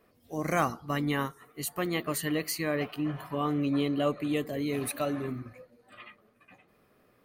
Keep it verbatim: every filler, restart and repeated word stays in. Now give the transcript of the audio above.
Horra, baina, Espainiako selekzioarekin joan ginen lau pilotari euskaldun.